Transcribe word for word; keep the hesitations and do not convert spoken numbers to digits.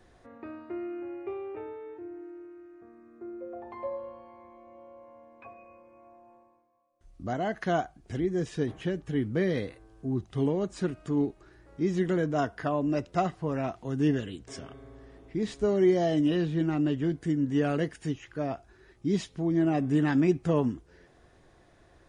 Baraka trideset četiri b u tlocrtu izgleda kao metafora od iverica. Historija je njezina, međutim, dijalektička, ispunjena dinamitom,